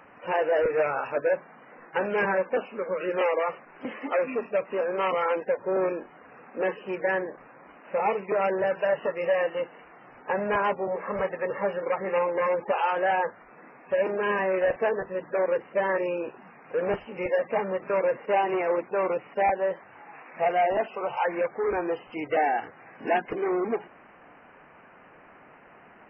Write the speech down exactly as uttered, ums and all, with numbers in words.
هذا إذا حدث. أنها تصلح عمارة أو شفت في عمارة أن تكون مسجدا فأرجو أن لا بأس بذلك. أما أبو محمد بن حزم رحمه الله تعالى فإنها إذا كانت في الدور الثاني المسجد إذا كان في الدور الثاني أو الدور الثالث فلا يصلح أن يكون مسجدا، لكنه